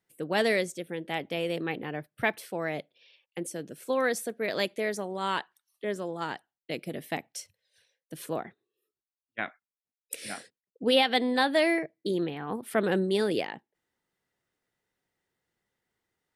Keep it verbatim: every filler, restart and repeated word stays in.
If the weather is different that day, they might not have prepped for it. And so the floor is slippery. Like there's a lot, there's a lot that could affect the floor. Yeah. Yeah. We have another email from Amelia.